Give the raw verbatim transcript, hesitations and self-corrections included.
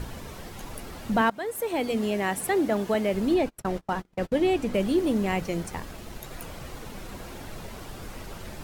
Babansu Helen yana son dangwalar miyar tankwa da biredi dalilin yajinta.